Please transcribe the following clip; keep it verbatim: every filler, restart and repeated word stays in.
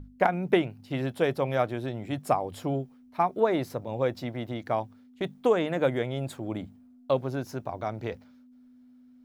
肝病其实最重要就是你去找出它为什么会 G P T 高，去对那个原因处理，而不是吃保肝片。